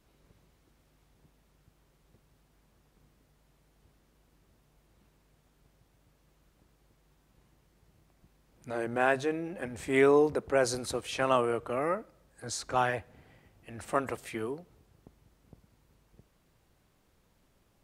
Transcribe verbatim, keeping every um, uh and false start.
Now imagine and feel the presence of Shanawakar, a sky in front of you.